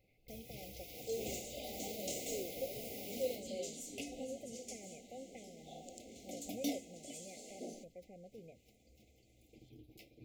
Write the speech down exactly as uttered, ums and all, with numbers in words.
ต้องการจะกระตุ้นคือคืออย่างไรคณะกรรมการเนี่ยต้องการทำให้กฎหมายเนี่ยการออกเสียงประชามติเนี่ย